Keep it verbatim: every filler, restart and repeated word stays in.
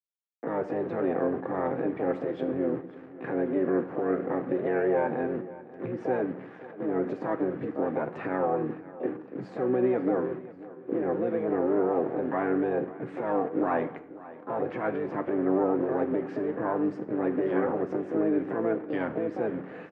uh, San Antonio uh, N P R station who kind of gave a report of the area, and he said, you know, just talking to people in that town, it, so many of them, you know, living in a rural environment, it felt like all the tragedies happening in the world were like big city problems, and like they were almost insulated from it. Yeah. And he said